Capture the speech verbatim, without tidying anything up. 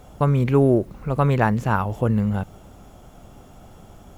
ก็มีลูกแล้วก็มีหลานสาวคนหนึ่งครับ